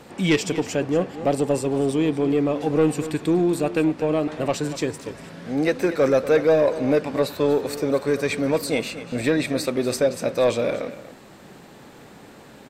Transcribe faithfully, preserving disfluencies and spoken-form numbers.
I jeszcze poprzednio bardzo Was zobowiązuje, bo nie ma obrońców tytułu, zatem pora na Wasze zwycięstwo. Nie tylko dlatego, my po prostu w tym roku jesteśmy mocniejsi. Wzięliśmy sobie do serca to, że